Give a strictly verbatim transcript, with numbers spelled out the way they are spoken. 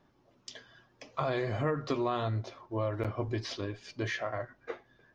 I heard the land where the hobbits live, the Shire.